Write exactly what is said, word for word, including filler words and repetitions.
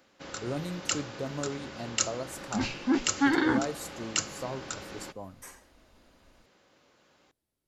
Running through Dummery and Balasca, it arrives to south of Lisbon.